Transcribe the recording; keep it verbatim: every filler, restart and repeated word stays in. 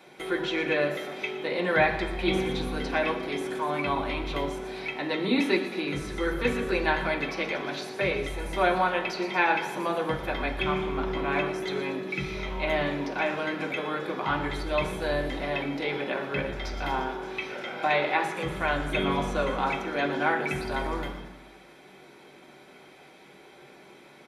For Judith, the interactive piece, which is the title piece, Calling All Angels, and the music piece, we're physically not going to take up much space, and so I wanted to have some other work that might complement what I was doing. And I learned of the work of Anders Nilsson and David Everett uh, by asking friends, and also uh, through emin artist dot org.